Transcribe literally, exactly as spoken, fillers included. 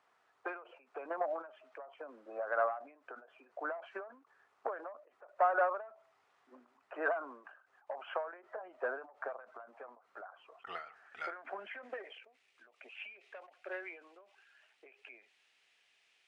Pero si tenemos una situación de agravamiento en la circulación, bueno, estas palabras quedan obsoletas y tendremos que replantear los plazos. Claro, claro. Pero en función de eso, lo que sí estamos previendo es que